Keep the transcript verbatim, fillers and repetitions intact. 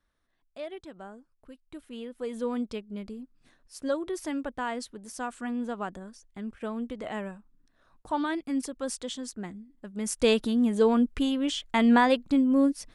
Irritable, quick to feel for his own dignity, slow to sympathize with the sufferings of others, and prone to the error, common in superstitious men, of mistaking his own peevish and malignant moods